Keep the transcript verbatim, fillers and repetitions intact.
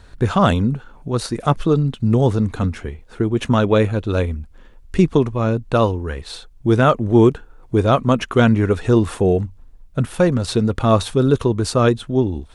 Behind was the upland northern country through which my way had lain, peopled by a dull race, without wood, without much grandeur of hill form, and famous in the past for little besides wolves.